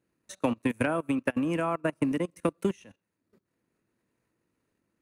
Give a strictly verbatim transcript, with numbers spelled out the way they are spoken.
komt uw vrouw, vindt dat niet raar dat je direct gaat douchen?